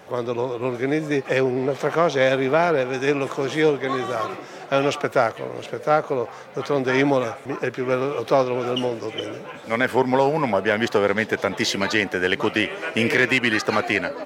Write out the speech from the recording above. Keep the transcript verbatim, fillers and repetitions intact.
Quando lo, lo organizzi è un'altra cosa, è arrivare a vederlo così organizzato. È uno spettacolo, uno spettacolo, d'altronde Imola è il più bello autodromo del mondo. Quindi. Non è Formula uno, ma abbiamo visto veramente tantissima gente, delle code incredibili stamattina.